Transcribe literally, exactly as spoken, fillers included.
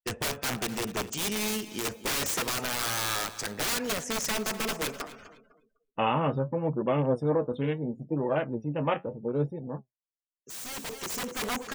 después están vendiendo Giri y después se van a Chang'an y así se van dando las vueltas. Ah, o sea, es como que van a hacer rotaciones en distintos lugares, en distintas marcas, se podría decir, ¿no? Sí, porque siempre buscan